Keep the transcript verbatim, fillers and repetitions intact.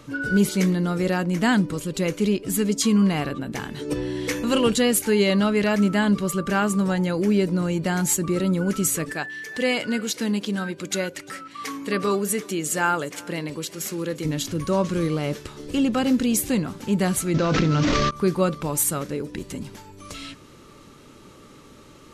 Mislim na novi radni dan posle četiri za većinu neradna dana. Vrlo često je novi radni dan posle praznovanja ujedno i dan sabiranja utisaka pre nego što je neki novi početak. Treba uzeti zalet pre nego što se uradi nešto dobro i lepo, ili barem pristojno i da svoj doprinos koji god posao da je u pitanju.